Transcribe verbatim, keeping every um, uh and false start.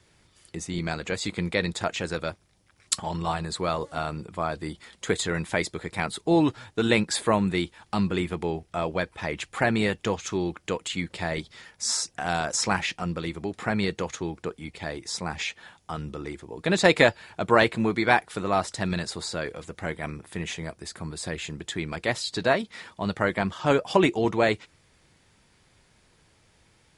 is the email address. You can get in touch as ever online as well um, via the Twitter and Facebook accounts. All the links from the Unbelievable uh, webpage, premier.org.uk uh, slash unbelievable, premier.org.uk slash unbelievable. Going to take a, a break, and we'll be back for the last ten minutes or so of the programme, finishing up this conversation between my guests today on the programme, Ho- Holly Ordway.